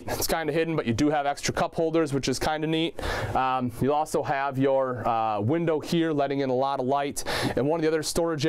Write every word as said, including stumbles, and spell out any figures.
It's kind of hidden, but you do have extra cup holders, which is kind of neat. Um, you'll also have your uh, window here letting in a lot of light. And one of the other storage